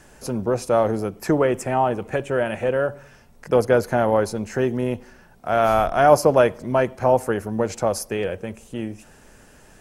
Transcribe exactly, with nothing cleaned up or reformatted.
Bristow, who's a two-way talent. He's a pitcher and a hitter. Those guys kind of always intrigue me. Uh, I also like Mike Pelfrey from Wichita State. I think he